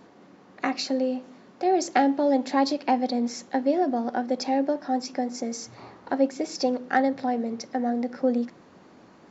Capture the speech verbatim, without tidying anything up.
Actually, there is ample and tragic evidence available of the terrible consequences of existing unemployment among the coolie.